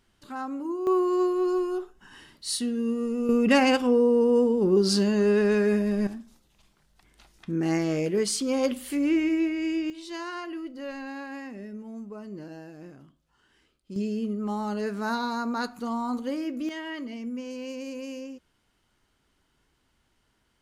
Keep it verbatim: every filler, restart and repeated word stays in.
Notre amour sous les roses, mais le ciel fut jaloux de mon bonheur. Il m'enleva ma tendre et bien-aimée.